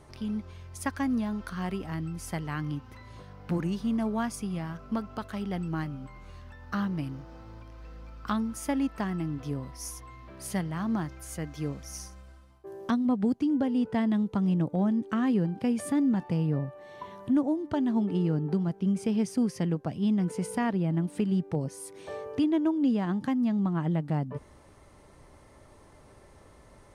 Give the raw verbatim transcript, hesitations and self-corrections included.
sa kanyang kaharian sa langit. Purihin nawa siya magpakailanman. Amen. Ang salita ng Diyos. Salamat sa Diyos. Ang mabuting balita ng Panginoon ayon kay San Mateo. Noong panahong iyon, dumating si Jesus sa lupain ng Cesarea ng Filipos. Tinanong niya ang kanyang mga alagad,